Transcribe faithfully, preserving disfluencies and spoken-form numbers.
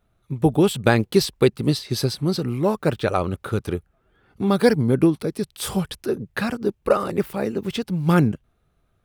بہٕ گوس بینٛک کس پٔتمس حصس منٛز لاکر چلاونہٕ خٲطرٕ مگر مےٚ ڈوٚل تتہ ژھۄٹھ تہٕ گردٕ پرٛانہ فایلہٕ وٕچھتھ من۔